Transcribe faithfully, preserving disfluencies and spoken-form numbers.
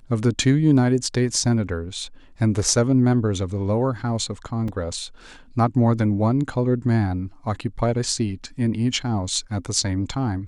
Of the two United States senators and the seven members of the lower house of Congress, not more than one colored man occupied a seat in each house at the same time.